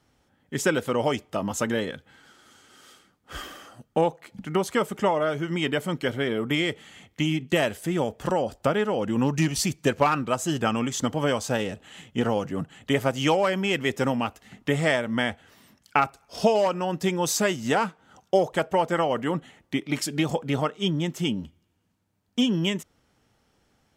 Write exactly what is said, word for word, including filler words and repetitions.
Istället för att hojta massa grejer. Och då ska jag förklara hur media funkar för er. Och det är, det är därför jag pratar i radion och du sitter på andra sidan och lyssnar på vad jag säger i radion. Det är för att jag är medveten om att det här med att ha någonting att säga och att prata i radion, det, liksom, det, har, det har ingenting. Ingenting.